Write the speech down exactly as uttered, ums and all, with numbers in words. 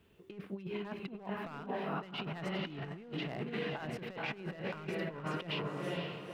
If we have to walk far, then she has to be in a wheelchair. Uh, so Fatrice asked for suggestions.